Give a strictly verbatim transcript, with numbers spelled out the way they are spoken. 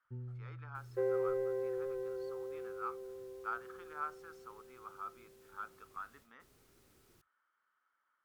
اشیائی لحاظ سے زوال پذیر ہے، لیکن سعودی نظام تاریخی لحاظ سے سعودی وہابی اتحاد کے قالب میں